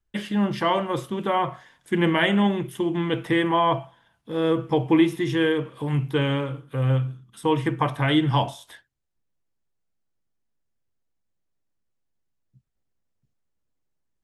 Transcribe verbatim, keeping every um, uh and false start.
und schauen, was du da für eine Meinung zum Thema äh, populistische und äh, äh, solche Parteien hast.